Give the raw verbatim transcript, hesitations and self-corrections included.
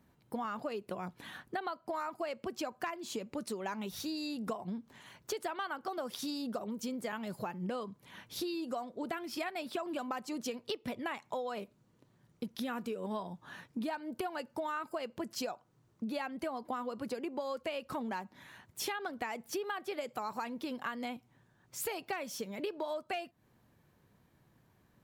肝火大，那么肝火不足、肝血不足，人会虚戆。即阵仔若讲到虚戆，真侪人会烦恼。虚戆有当时安尼想象目睭前一片乃乌的，会惊着吼，严重的肝火不足。严重的肝火不足，你无抵抗力。请问大家，即马即个大环境安尼，世界性的，你无抵。